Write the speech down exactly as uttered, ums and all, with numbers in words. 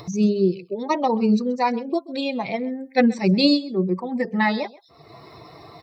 gì cũng bắt đầu hình dung ra những bước đi mà em cần phải đi đối với công việc này á.